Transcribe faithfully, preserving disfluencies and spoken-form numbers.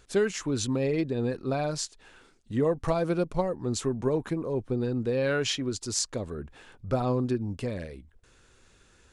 Search was made, and at last your private apartments were broken open, and there she was discovered, bound and gagged.